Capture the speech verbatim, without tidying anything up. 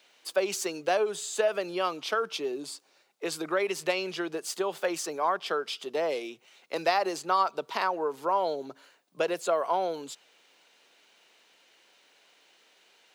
facing those seven young churches is the greatest danger that's still facing our church today. And that is not the power of Rome, but it's our own.